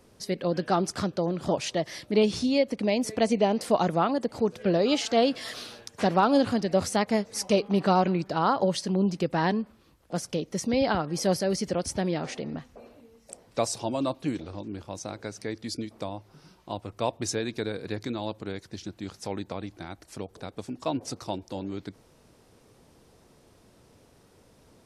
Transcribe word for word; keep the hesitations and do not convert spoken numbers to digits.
Das wird auch den ganzen Kanton kosten. Wir haben hier den Gemeindepräsidenten von Aarwangen, Kurt Bleuenstein. Die Aarwangener könnten doch sagen, es geht mir gar nicht an. Ostermundigen, Bern, was geht es mir an? Wieso sollen sie trotzdem ja stimmen? Das kann man natürlich. Man kann sagen, es geht uns nicht an. Aber gerade bei solchen regionalen Projekten ist natürlich die Solidarität gefragt, eben vom ganzen Kanton.